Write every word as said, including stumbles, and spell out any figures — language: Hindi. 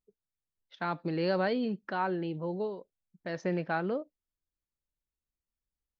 श्राप मिलेगा भाई, काल नहीं भोगो, पैसे निकालो।